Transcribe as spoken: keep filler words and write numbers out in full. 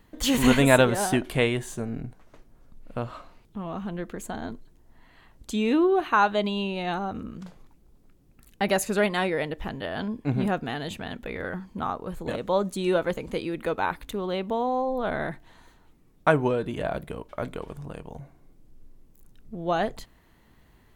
living out of yeah. a suitcase and ugh. Oh, one hundred percent. Do you have any um I guess because right now you're independent, mm-hmm. you have management, but you're not with a yeah. label. Do you ever think that you would go back to a label, or? I would, yeah. I'd go. I'd go with a label. What